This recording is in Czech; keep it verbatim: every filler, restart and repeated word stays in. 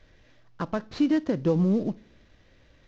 A pak přijdete domů